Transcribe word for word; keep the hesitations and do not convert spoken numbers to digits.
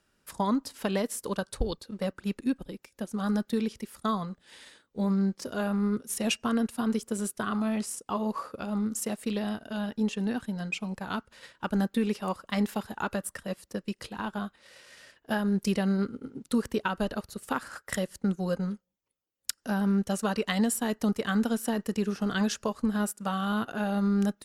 Front verletzt oder tot. Wer blieb übrig? Das waren natürlich die Frauen. Und ähm, sehr spannend fand ich, dass es damals auch ähm, sehr viele äh, Ingenieurinnen schon gab, aber natürlich auch einfache Arbeitskräfte wie Clara, ähm, die dann durch die Arbeit auch zu Fachkräften wurden. Ähm, das war die eine Seite, und die andere Seite, die du schon angesprochen hast, war ähm,